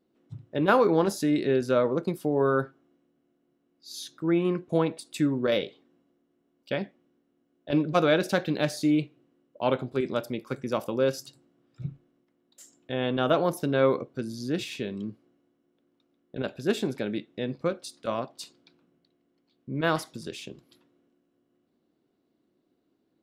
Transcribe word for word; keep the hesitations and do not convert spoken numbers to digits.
And now what we want to see is uh, we're looking for screen point to ray. Okay. And by the way, I just typed in S C. Autocomplete lets me click these off the list. And now that wants to know a position. And that position is going to be input dot mouse position.